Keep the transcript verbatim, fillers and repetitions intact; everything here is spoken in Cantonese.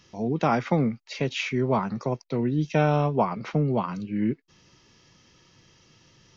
好大風，赤柱環角道依家橫風橫雨